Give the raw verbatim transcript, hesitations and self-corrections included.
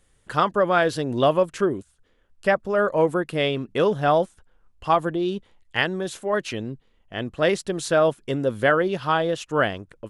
Compromising love of truth, Kepler overcame ill health, poverty, and misfortune, and placed himself in the very highest rank of